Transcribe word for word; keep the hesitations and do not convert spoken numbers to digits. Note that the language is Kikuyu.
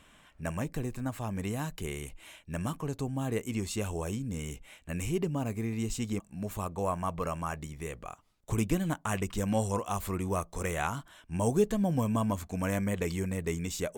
na maikarĩte na family yake na makoretwo marĩa irio cia hwaĩ-inĩ na nĩ hĩndĩ maragĩrĩria ciĩgiĩ mũbango wa mambura ma Dithemba. Kũringana na andĩki a mohoro a bũrũri wa Korea, maugĩte mamwe ma mabuku marĩa mendagio nenda-inĩ cia